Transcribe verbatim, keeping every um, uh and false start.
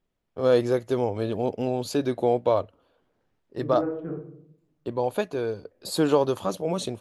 Ouais, exactement, mais on, on sait de quoi on parle. Et bah, Bien sûr. et bah en fait, euh, ce genre de phrase, pour moi, c'est une